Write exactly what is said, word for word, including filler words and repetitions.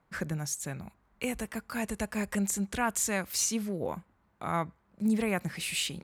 выхода на сцену. Это какая-то такая концентрация всего, невероятных ощущений.